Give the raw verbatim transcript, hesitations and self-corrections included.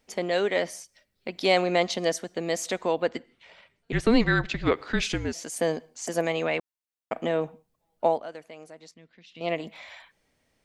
to notice. Again, we mentioned this with the mystical, but the, you know, something very particular about Christian mysticism anyway. I don't know all other things. I just know Christianity.